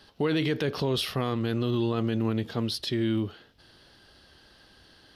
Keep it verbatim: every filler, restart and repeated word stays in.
where they get their clothes from in Lululemon when it comes to